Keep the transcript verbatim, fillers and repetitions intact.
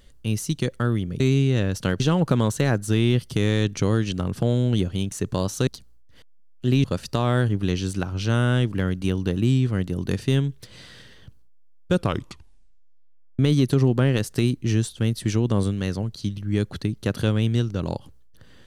ainsi qu'un remake. Et euh, c'est un... Les gens ont commencé à dire que George, dans le fond, il n'y a rien qui s'est passé. Les profiteurs, ils voulaient juste de l'argent, ils voulaient un deal de livre, un deal de film. Peut-être. Mais il est toujours bien resté juste vingt-huit jours dans une maison qui lui a coûté quatre-vingt mille dollars.